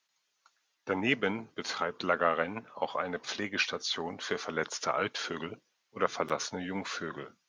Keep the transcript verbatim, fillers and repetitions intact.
Daneben betreibt La Garenne auch eine Pflegestation für verletzte Altvögel oder verlassene Jungvögel.